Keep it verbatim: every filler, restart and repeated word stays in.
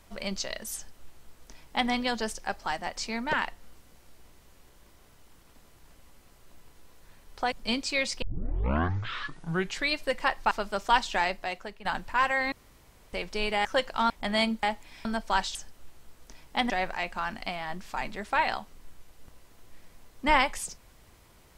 inches. And then you'll just apply that to your mat. Plug into your scan. Retrieve the cut file of the flash drive by clicking on Pattern, Save Data, click on, and then on the flash and the drive icon and find your file. Next,